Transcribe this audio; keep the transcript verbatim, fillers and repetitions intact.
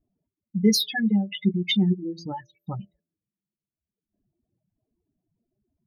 This turned out to be Chandler's last flight.